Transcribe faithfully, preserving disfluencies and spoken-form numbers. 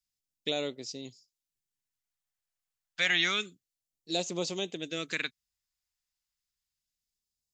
Claro que sí. Pero yo, lastimosamente, me tengo que